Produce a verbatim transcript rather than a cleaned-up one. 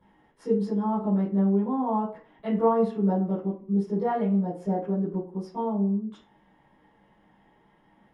Simpson Harker made no remark, and Bryce remembered what Mister Dellingham had said when the book was found.